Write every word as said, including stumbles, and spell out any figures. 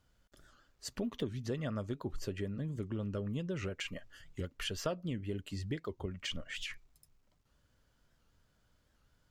Z punktu widzenia nawyków codziennych wyglądał niedorzecznie, jak przesadnie wielki zbieg okoliczności.